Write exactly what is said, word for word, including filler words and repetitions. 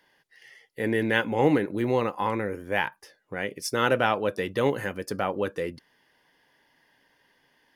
And in that moment, we want to honor that, right? It's not about what they don't have. It's about what they do.